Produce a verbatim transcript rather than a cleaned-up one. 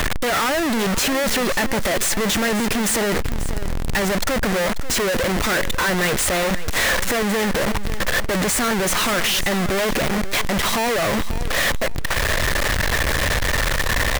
There are indeed two or three epithets which might be considered as applicable to it in part, I might say. For example, that the sound was harsh and broken and hollow.